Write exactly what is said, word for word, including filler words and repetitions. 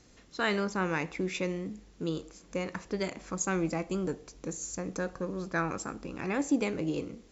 so I know some of my tuition mates then after that for some reason I think the the centre closed down or something I never see them again